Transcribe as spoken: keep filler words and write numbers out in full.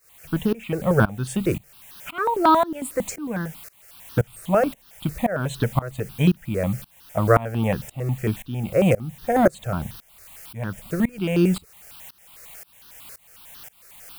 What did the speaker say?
transportation around the city. How long is the tour? The flight to Paris departs at eight p m, arriving at ten fifteen a m Paris time. You have three days